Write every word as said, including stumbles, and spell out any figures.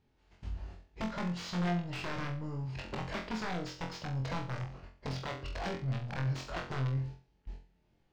He couldn't smell the shadow moved, but kept his eyes fixed on the temple, his grip tightening on his cutlery.